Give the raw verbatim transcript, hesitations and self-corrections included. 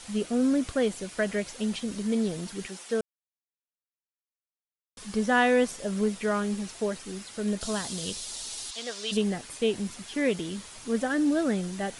the only place of Frederick's ancient dominions which was still desirous of withdrawing his forces from the Palatinate, and of leaving that state in security, was unwilling that